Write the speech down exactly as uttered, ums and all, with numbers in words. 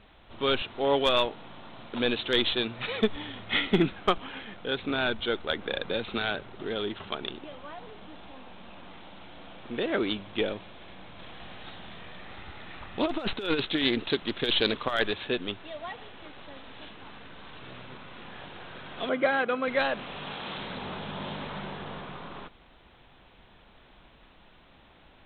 Bush Orwell administration. You know, that's not a joke like that. That's not really funny. There we go. What if I stood in the street and took your picture and the car just hit me? Oh my god, oh my god.